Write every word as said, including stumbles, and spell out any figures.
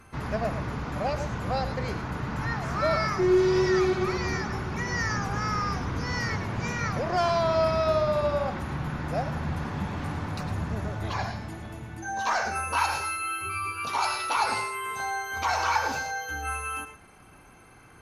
Давай. Раз, два, три. Ура! Да?